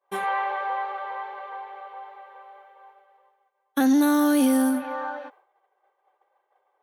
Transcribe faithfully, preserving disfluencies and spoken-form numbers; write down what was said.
I know you.